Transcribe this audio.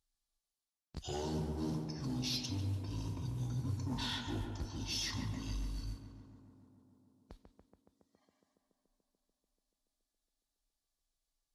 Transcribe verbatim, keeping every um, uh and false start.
I met yesterday in a little shop yesterday.